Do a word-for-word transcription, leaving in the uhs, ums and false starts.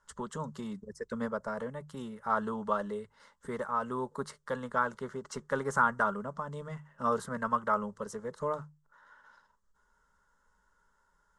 पूछूं कि जैसे तुम्हें बता रहे हो ना कि आलू उबाले, फिर आलू को छिक्कल निकाल के फिर छिक्कल के साथ डालूं ना पानी में, और उसमें नमक डालूं ऊपर से फिर थोड़ा।